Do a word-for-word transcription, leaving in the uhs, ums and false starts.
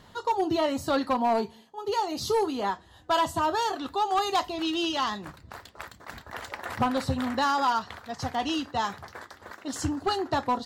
No como un día de sol como hoy, un día de lluvia, para saber cómo era que vivían. Cuando se inundaba la Chacarita, el cincuenta por